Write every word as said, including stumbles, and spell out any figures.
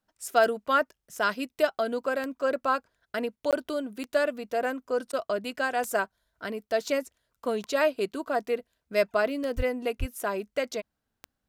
स्वरुपांत साहित्य अनुकरण करपाक आनी परतून वितर वितरण करचो अधिकार आसा आनी तशेंच खंयच्याय हेतूखातीर वेपारी नदरेन लेगीत साहित्याचें